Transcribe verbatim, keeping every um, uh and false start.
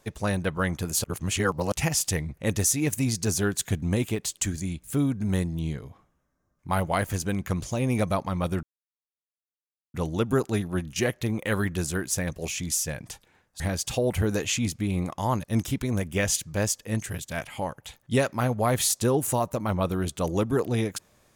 They planned to bring to the center from shareable testing and to see if these desserts could make it to the food menu. My wife has been complaining about my mother deliberately rejecting every dessert sample she sent. Has told her that she's being honest and keeping the guest's best interest at heart. Yet my wife still thought that my mother is deliberately ex-